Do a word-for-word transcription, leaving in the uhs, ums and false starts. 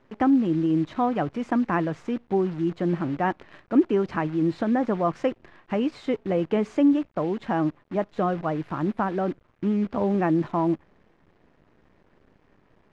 今年年初由資深大律師貝爾進行嘅。咁調查研訊呢就獲悉，喺雪梨嘅星益賭場一再違反法律，誤導銀行